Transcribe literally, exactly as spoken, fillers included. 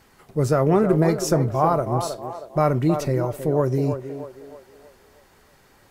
was I wanted to make some bottoms, bottom detail for the